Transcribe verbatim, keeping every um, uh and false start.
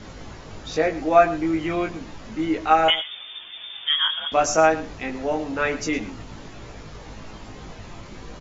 Shen Guan, Liu Yun, B R Basan, and Wong Nai Chin.